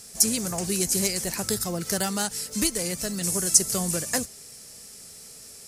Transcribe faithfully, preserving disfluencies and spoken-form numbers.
من عضوية هيئة الحقيقة والكرامة بداية من غرة سبتمبر.